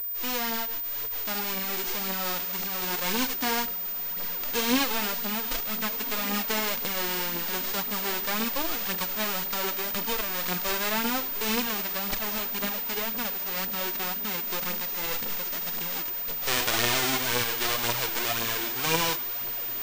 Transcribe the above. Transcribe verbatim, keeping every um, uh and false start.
fotografía, también diseño, diseño de revista y bueno, hacemos prácticamente eh, ilustración del campo, recogemos todo lo que ocurre en el campo de verano y lo intentamos hacer una actividad material para que se vea todo el trabajo y el curro que se, que se hace aquí. Eh, también eh, llevamos el tema del blog.